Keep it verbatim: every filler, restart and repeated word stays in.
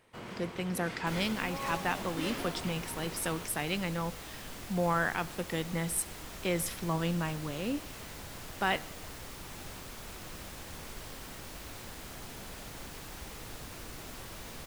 good things are coming. I have that belief, which makes life so exciting. I know more of the goodness is flowing my way, but